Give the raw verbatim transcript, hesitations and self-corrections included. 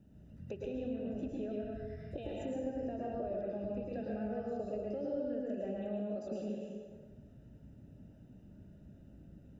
pequeño municipio eh, ha sido afectado por el conflicto armado, sobre todo desde el año dos mil.